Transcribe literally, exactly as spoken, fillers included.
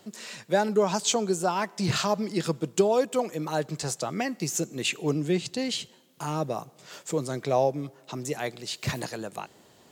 Werner, du hast schon gesagt, die haben ihre Bedeutung im Alten Testament, die sind nicht unwichtig, aber für unseren Glauben haben sie eigentlich keine Relevanz.